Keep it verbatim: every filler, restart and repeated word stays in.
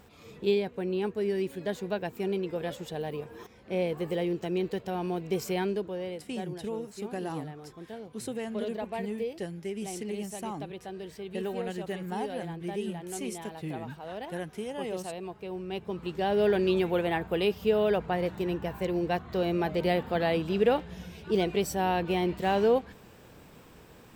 y ellas pues ni han podido disfrutar sus vacaciones ni cobrar su salario. Eh, desde el ayuntamiento estábamos deseando poder dar una solución y ya la hemos encontrado. Por otra parte, la empresa que está prestando el servicio se ha ofrecido adelantar la nómina a las trabajadoras, porque sabemos que es un mes complicado, los niños vuelven al colegio, los padres tienen que hacer un gasto en material escolar y libros, y la empresa que ha entrado